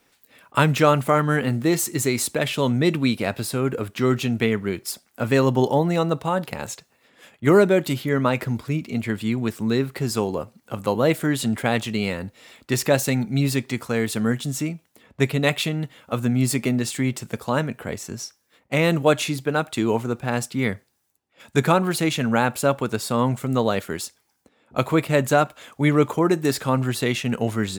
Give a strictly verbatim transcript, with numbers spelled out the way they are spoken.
I'm John Farmer, and this is a special midweek episode of Georgian Bay Roots, available only on the podcast. You're about to hear my complete interview with Liv Cazzola of The Lifers and Tragedy Ann, discussing Music Declares Emergency, the connection of the music industry to the climate crisis, and what she's been up to over the past year. The conversation wraps up with a song from The Lifers. A quick heads up, we recorded this conversation over Zoom.